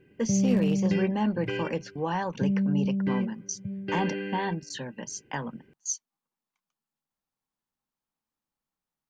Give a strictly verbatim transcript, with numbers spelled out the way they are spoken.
The series is remembered for its wildly comedic moments and fan service elements.